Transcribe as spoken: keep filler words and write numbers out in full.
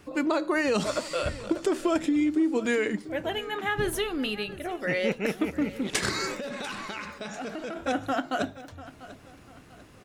in my grill. What the fuck are you people doing? We're letting them have a Zoom meeting. Get over it.